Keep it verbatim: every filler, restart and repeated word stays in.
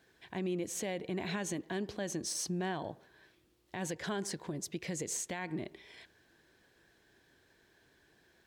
I mean, it said, and it has an unpleasant smell as a consequence because it's stagnant.